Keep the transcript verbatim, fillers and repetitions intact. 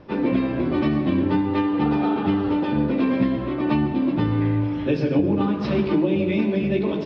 They said, all I take away near me, they got a